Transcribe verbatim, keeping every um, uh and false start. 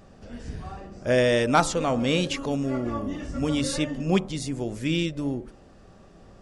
é, nacionalmente como município muito desenvolvido,